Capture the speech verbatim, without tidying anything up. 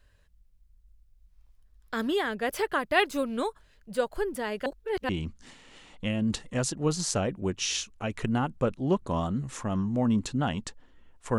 আমি আগাছা কাটার জন্য যখন জায়গা and as it was a sight which I could not but look on from morning to night, for